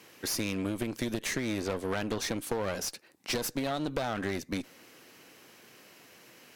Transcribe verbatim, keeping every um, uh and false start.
were seen moving through the trees of Rendlesham Forest, just beyond the boundaries between